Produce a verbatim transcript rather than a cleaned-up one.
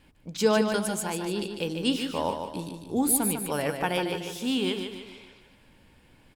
yo entonces ahí elijo y uso mi poder para elegir